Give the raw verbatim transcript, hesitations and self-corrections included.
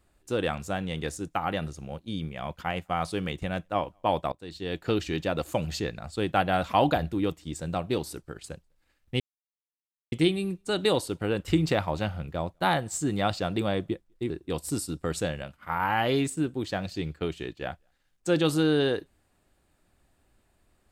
这两三年也是大量的什么疫苗开发，所以每天在报道这些科学家的奉献啊，所以大家好感度又提升到 百分之六十。 你你听这 百分之六十 听起来好像很高，但是你要想另外一边有 百分之四十 的人还是不相信科学家，这就是